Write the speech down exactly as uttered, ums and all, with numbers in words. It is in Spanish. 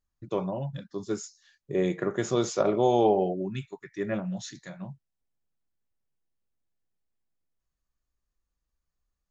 ¿no? Entonces, eh, creo que eso es algo único que tiene la música, ¿no?